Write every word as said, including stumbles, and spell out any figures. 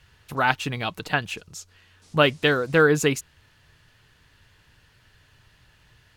ratcheting up the tensions. Like there there is a